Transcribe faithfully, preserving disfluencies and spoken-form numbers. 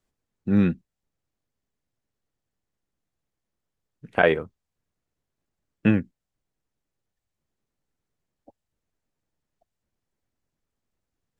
امم. ايوه. امم.